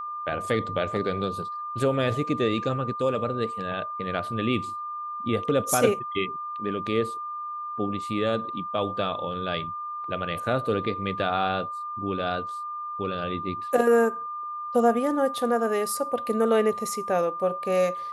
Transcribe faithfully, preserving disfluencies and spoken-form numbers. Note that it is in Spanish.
Perfecto, perfecto. Entonces, entonces vos me decís que te dedicas más que todo a la parte de genera- generación de leads y después la Sí. parte de, de lo que es publicidad y pauta online. ¿La manejas? Todo lo que es Meta Ads, Google Ads, Google Analytics. Eh, Todavía no he hecho nada de eso porque no lo he necesitado, porque